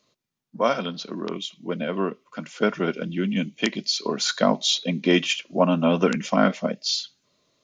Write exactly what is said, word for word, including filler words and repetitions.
Violence arose whenever Confederate and Union pickets or scouts engaged one another in firefights.